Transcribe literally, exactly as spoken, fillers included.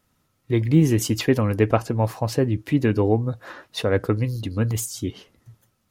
L'église est située dans le département français du Puy-de-Dôme, sur la commune du Monestier.